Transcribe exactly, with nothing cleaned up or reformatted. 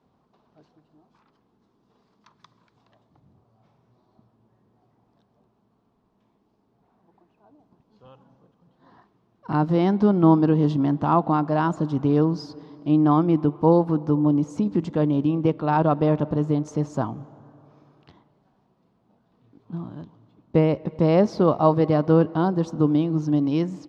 Kaç makine var? Vou continuar lendo. Senhora, pode continuar. Havendo número regimental, com a graça de Deus, em nome do povo do município de Carneirinho, declaro aberta a presente sessão. Peço ao vereador Anderson Domingos Menezes